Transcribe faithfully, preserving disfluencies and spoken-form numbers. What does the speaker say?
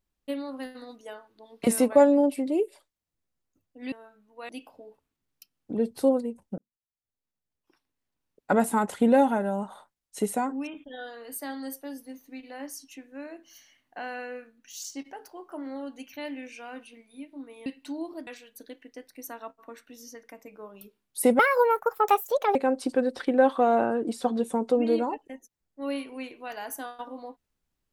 Vraiment, vraiment bien. Donc, Et euh, c'est quoi ouais, le nom du livre? le euh, ouais, d'écrou. Le Tour des... Ah bah c'est un thriller alors, c'est ça? Oui, c'est un, c'est un espèce de thriller, si tu veux. Euh, je sais pas trop comment décrire le genre du livre, mais le tour, je dirais peut-être que ça rapproche plus de cette catégorie. C'est pas un roman court fantastique avec un petit peu de thriller, euh, histoire de fantôme Oui, dedans? peut-être. Oui, oui, voilà, c'est un roman.